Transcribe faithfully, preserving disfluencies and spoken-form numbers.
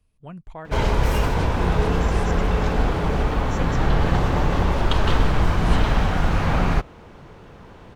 One part of it.